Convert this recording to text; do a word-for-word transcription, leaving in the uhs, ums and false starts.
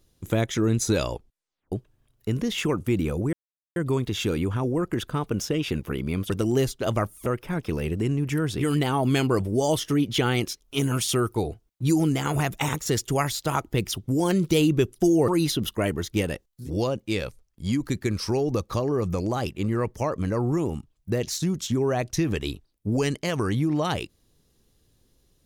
manufacture and sell. In this short video, we're going to show you how workers' compensation premiums are the list of our are calculated in New Jersey. You're now a member of Wall Street Giant's Inner Circle. You will now have access to our stock picks one day before free subscribers get it. What if you could control the color of the light in your apartment or room that suits your activity whenever you like?